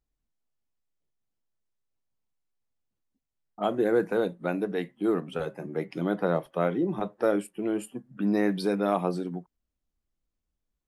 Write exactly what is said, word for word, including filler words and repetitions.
Abi evet evet ben de bekliyorum zaten. Bekleme taraftarıyım. Hatta üstüne üstlük bir nebze daha hazır bu